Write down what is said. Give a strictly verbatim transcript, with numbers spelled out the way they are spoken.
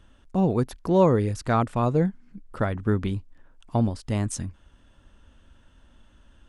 "Oh, it's glorious, godfather," cried Ruby, almost dancing.